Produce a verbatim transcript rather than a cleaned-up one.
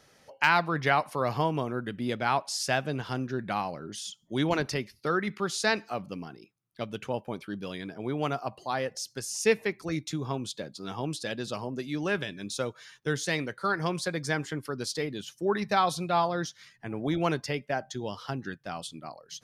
average out for a homeowner to be about seven hundred dollars. We want to take thirty percent of the money of the twelve point three billion dollars, and we want to apply it specifically to homesteads. And the homestead is a home that you live in. And so they're saying the current homestead exemption for the state is forty thousand dollars, and we want to take that to one hundred thousand dollars.